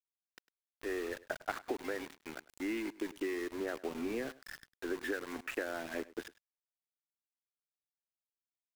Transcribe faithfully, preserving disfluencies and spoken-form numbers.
ε, αγχωμένη στην αρχή, υπήρχε και μια αγωνία, δεν ξέραμε ποια έκθεση